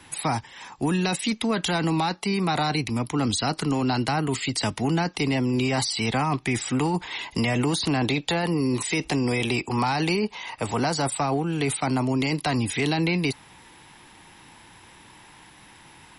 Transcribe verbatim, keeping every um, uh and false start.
Fa olona fito atrano maty marary dimampolo amby zato no nandalo fitsaboana teny amin'ny Azera Ampeflo ny aloha sy nandritra ny fetin'ny Noely omaly. Voalaza fa olona efa namony eny tany ivelany ny